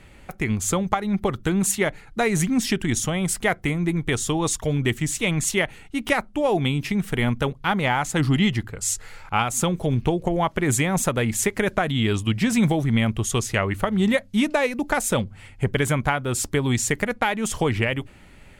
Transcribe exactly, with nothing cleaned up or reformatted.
Atenção para a importância das instituições que atendem pessoas com deficiência e que atualmente enfrentam ameaças jurídicas. A ação contou com a presença das Secretarias do Desenvolvimento Social e Família e da Educação, representadas pelos secretários Rogério